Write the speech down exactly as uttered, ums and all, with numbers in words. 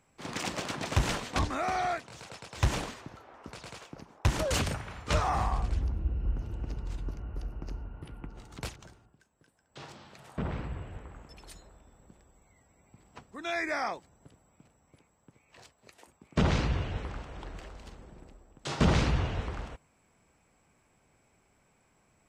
I'm hurt! Grenade out!